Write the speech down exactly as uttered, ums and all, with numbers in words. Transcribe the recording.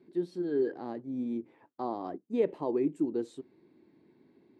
就是呃以呃夜跑为主的时